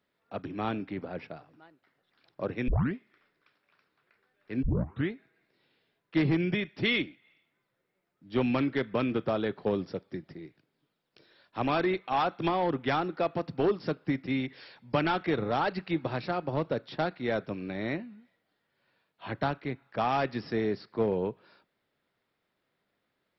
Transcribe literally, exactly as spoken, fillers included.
अभिमान की भाषा और हिंदी हिंदी की हिंदी थी जो मन के बंद ताले खोल सकती थी, हमारी आत्मा और ज्ञान का पथ बोल सकती थी। बना के राज की भाषा बहुत अच्छा किया तुमने, हटा के काज से इसको